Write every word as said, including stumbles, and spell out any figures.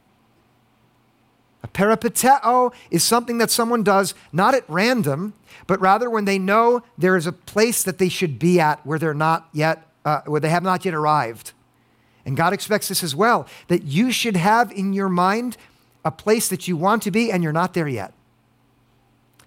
A peripateo is something that someone does not at random, but rather when they know there is a place that they should be at where they're not yet, uh, where they have not yet arrived. And God expects this as well, that you should have in your mind a place that you want to be and you're not there yet.